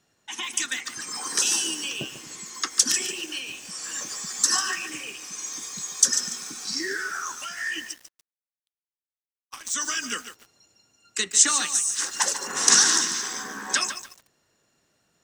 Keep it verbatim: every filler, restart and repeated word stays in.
Heck of it! Eeny, meeny, miny. You wait! I surrender! Good choice!